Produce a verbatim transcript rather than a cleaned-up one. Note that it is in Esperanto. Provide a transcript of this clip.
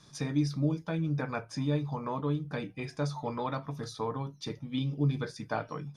Ricevis multajn internaciajn honorojn kaj estas honora profesoro ĉe kvin universitatoj.